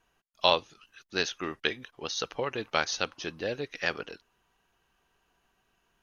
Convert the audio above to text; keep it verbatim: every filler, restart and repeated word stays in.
of this grouping was supported by some genetic evidence.